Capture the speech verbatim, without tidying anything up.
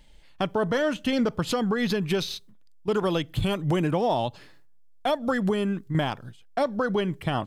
And for a Bears team that for some reason just literally can't win at all, every win matters. Every win counts.